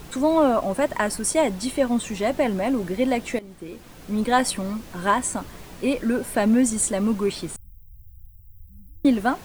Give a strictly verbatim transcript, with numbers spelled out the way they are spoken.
souvent euh, en fait associées à différents sujets pêle-mêle au gré de l'actualité, migration, race et le fameux islamo-gauchisme. En deux mille vingt,